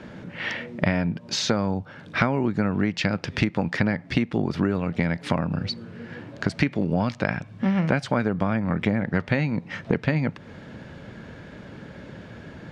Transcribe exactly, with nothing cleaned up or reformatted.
And so how are we going to reach out to people and connect people with real organic farmers? Because people want that. Mm-hmm. That's why they're buying organic. They're paying, they're paying a